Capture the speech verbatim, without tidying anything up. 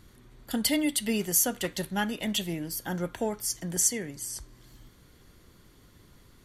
continued to be the subject of many interviews and reports in the series.